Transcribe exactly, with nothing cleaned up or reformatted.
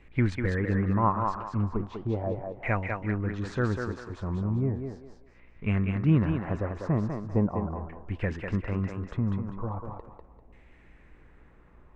He was buried in the mosque in which he had held religious services for so many years, and Medina has ever since been honored because it contains the tomb of the Prophet.